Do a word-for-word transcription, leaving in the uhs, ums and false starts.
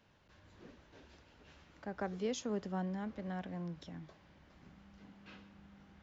как обвешивают в анапе на рынке